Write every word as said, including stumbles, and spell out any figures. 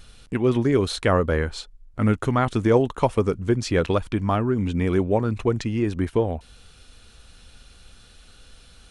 It was Leo's Scarabaeus, and had come out of the old coffer that Vincy had left in my rooms nearly one and twenty years before.